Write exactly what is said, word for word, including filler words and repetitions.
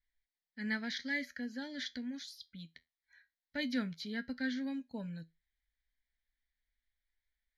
Она вошла и сказала, что муж спит. «Пойдемте, я покажу вам комнату».